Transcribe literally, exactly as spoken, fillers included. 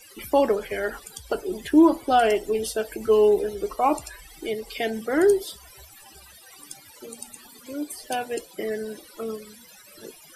photo here. But to apply it, we just have to go in the crop in Ken Burns. Let's have it in um,